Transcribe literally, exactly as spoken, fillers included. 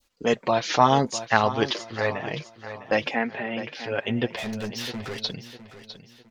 Led by Franz Albert Rene, they campaigned for independence from Britain.